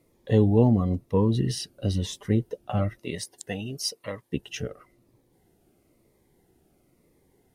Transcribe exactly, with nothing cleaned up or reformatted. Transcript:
A woman poses as a street artist paints her picture.